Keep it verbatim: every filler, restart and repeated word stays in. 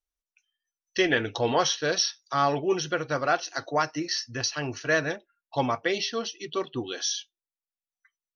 Tenen com hostes a alguns vertebrats aquàtics de sang freda, com a peixos i tortugues.